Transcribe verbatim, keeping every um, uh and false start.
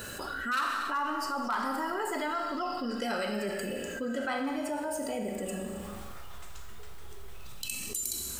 হাত পা সব বাঁধা থাকবে, সেটা আমার পুরো খুলতে হবে নিজের থেকে। খুলতে পারি না কিছু, আমরা সেটাই দেখতে থাকবো।